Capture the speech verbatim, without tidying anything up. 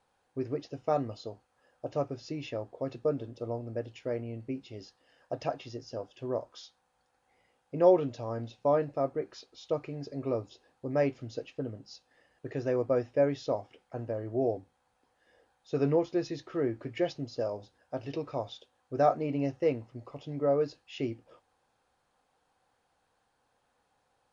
with which the fan mussel, a type of seashell quite abundant along the Mediterranean beaches, attaches itself to rocks. In olden times, fine fabrics, stockings, and gloves were made from such filaments, because they were both very soft and very warm. So the Nautilus's crew could dress themselves at little cost, without needing a thing from cotton growers, sheep,